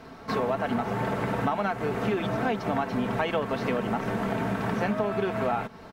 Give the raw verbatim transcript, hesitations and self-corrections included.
を渡ります。まもなく旧五日市の町に入ろうとしております。先頭グループは